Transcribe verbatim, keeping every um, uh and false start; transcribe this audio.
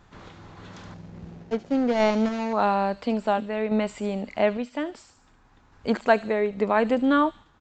I think uh, now uh, things are very messy in every sense. It's like very divided now.